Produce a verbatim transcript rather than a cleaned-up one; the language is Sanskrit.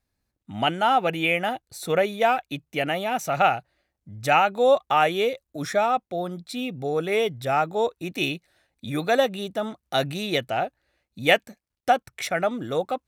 मन्नावर्येण सुरैया इत्यनया सह जागो आये उषा पोन्ची बोले जागो इति युगलगीतम् अगीयत, यत् तत्क्षणं लोकप्रियम् अभवत्।